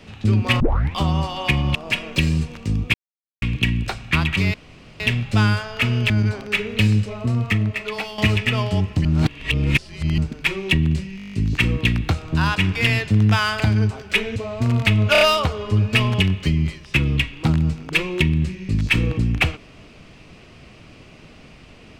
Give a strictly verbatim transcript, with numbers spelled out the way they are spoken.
to my heart. I can't find no, no mercy. I can't find no, no peace of mind.